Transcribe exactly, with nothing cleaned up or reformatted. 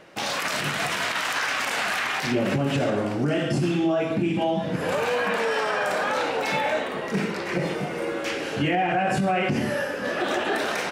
You got a bunch of red team-like people. Yeah, that's right.